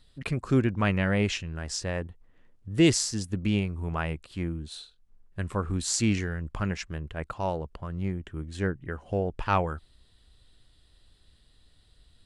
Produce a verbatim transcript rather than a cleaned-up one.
concluded my narration, I said, "This is the being whom I accuse, and for whose seizure and punishment I call upon you to exert your whole power."